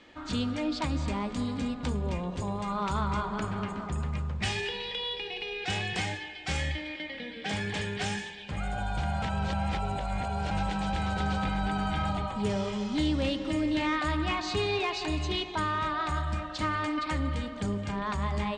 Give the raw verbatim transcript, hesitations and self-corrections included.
情人摘下一朵花，有一位姑娘呀，是呀十七八，长长的头发来